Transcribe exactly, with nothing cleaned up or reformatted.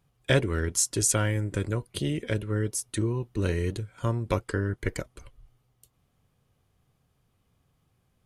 Edwards designed the Noke-Edwards dual-blade humbucker pickup.